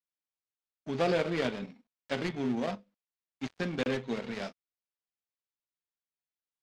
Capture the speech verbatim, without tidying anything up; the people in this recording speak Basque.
Udalerriaren herriburua izen bereko herria da.